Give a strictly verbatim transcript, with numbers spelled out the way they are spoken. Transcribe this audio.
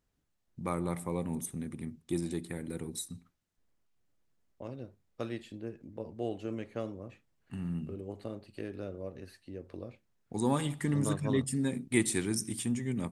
Barlar falan olsun, ne bileyim, gezecek yerler olsun. Aynen. Kale içinde ba- bolca mekan var. Hmm. Böyle otantik evler var, eski yapılar. O zaman ilk günümüzü Onlar kale falan. içinde geçiririz. İkinci gün ne